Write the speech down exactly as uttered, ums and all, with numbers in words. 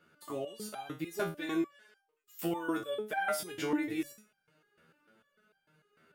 goals. Um, these have been, for the vast majority of these